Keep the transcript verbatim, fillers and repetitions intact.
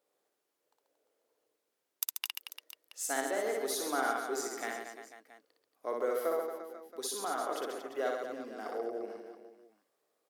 Sunday busuma ozikan obrefo busuma ototo bia ko na wo